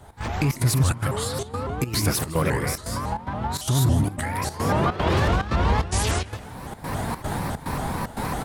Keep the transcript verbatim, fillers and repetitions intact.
Estas manos, estas flores, son únicas.